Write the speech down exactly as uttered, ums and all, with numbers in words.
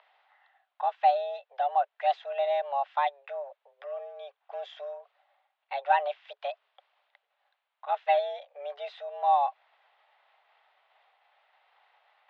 Kofei domo tuesulele mo faju bluni kusu ejuane fite. Kofei midisu mo